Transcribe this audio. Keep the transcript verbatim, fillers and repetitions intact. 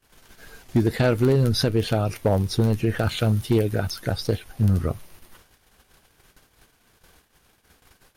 Bydd y cerflun yn sefyll ar bont yn edrych allan tuag at Gastell Penfro.